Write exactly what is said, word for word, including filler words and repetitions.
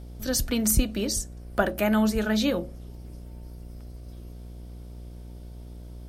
Altres principis, per què no us hi regiu?